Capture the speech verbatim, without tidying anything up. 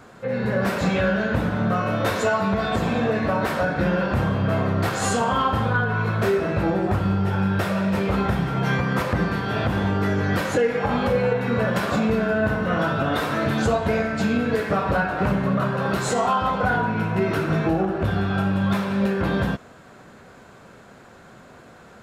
Só quer te levar pra cama, só pra me ter um pouco.